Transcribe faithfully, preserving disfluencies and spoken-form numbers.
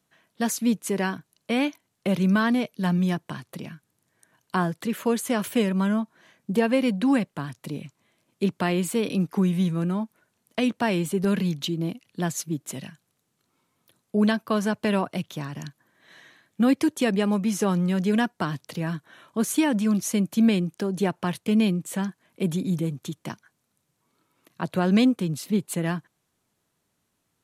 La Svizzera è e rimane la mia patria. Altri forse affermano di avere due patrie, il paese in cui vivono e il paese d'origine, la Svizzera. Una cosa però è chiara. Noi tutti abbiamo bisogno di una patria, ossia di un sentimento di appartenenza e di identità. Attualmente in Svizzera